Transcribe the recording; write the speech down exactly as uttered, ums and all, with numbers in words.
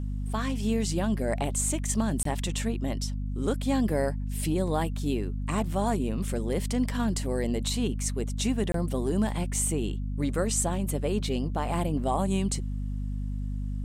Five years younger at six months after treatment. Look younger, feel like you. Add volume for lift and contour in the cheeks with Juvederm Voluma X C. Reverse signs of aging by adding volume to